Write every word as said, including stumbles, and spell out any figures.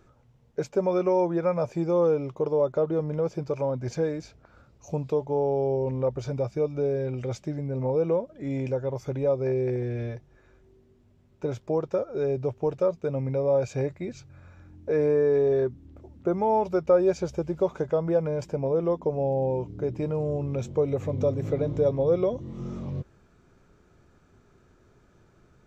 Este modelo hubiera nacido el Córdoba Cabrio en mil novecientos noventa y seis, junto con la presentación del restyling del modelo y la carrocería de tres puertas, eh, dos puertas, denominada S X. Eh, vemos detalles estéticos que cambian en este modelo, como que tiene un spoiler frontal diferente al modelo,